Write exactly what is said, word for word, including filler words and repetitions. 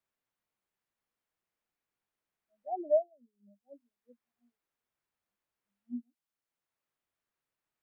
ده اللي هو الموضوع اللي بيبقى